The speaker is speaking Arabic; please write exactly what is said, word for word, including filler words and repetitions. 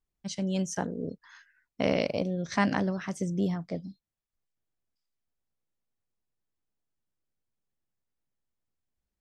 عشان ينسى ال- آه، الخنقة اللي هو حاسس بيها وكده.